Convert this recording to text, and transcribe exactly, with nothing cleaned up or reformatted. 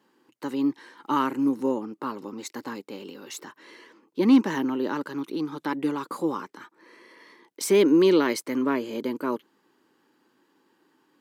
tavin Art Nouveaun palvomista taiteilijoista, ja niinpä hän oli alkanut inhota Delacroixta. Se, millaisten vaiheiden kautta